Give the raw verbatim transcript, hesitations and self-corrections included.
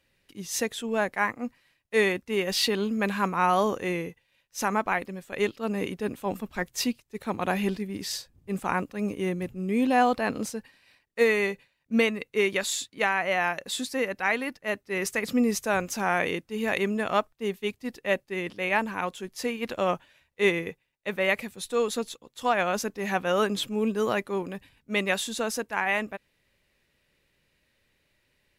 i seks uger ad gangen. Øh, det er sjældent, man har meget øh, samarbejde med forældrene i den form for praktik. Det kommer der heldigvis en forandring øh, med den nye læreruddannelse. Øh, men øh, jeg, jeg er, synes, det er dejligt, at øh, statsministeren tager øh, det her emne op. Det er vigtigt, at øh, læreren har autoritet, og øh, at hvad jeg kan forstå, så t- tror jeg også, at det har været en smule nedadgående. Men jeg synes også, at der er en